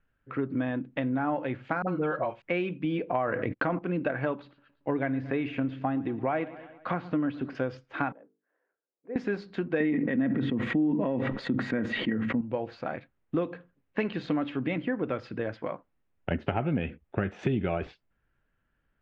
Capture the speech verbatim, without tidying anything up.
recruitment, and now a founder of A B R, a company that helps organizations find the right customer success talent. This is today an episode full of success here from both sides. Look, thank you so much for being here with us today as well. Thanks for having me. Great to see you guys.